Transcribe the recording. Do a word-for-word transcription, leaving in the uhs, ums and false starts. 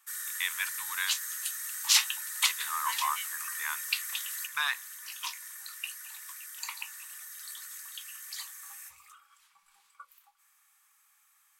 e verdure ed è una roba anche nutriente. Beh,